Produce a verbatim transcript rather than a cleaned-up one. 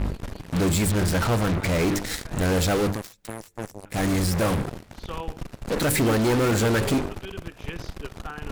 Do dziwnych zachowań Kate należało też znikanie z domu. Potrafiła niemalże na kilka